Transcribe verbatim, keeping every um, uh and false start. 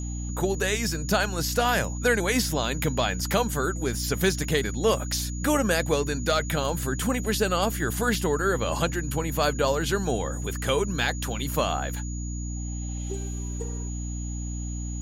Cool days and timeless style. Their new Ace line combines comfort with sophisticated looks. Go to Mack Weldon dot com for twenty percent off your first order of one hundred twenty-five dollars or more with code M A C twenty-five.